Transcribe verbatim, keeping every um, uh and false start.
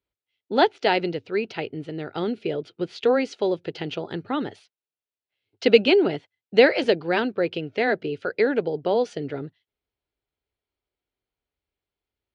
Let's dive into three titans in their own fields with stories full of potential and promise. To begin with, there is a groundbreaking therapy for irritable bowel syndrome